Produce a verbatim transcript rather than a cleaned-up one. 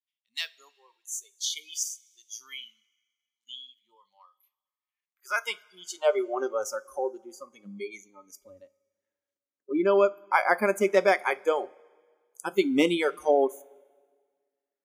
And that billboard would say, chase the dream, leave your mark. Because I think each and every one of us are called to do something amazing on this planet. Well, you know what? I, I kind of take that back. I don't. I think many are called